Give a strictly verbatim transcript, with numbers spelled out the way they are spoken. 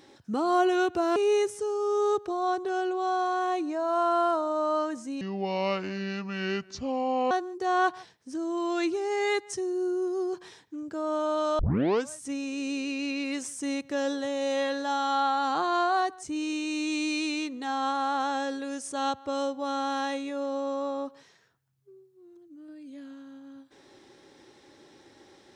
Melupakan supon de loyauté. Anda zoyetu go si sikalelati na lusapawayo.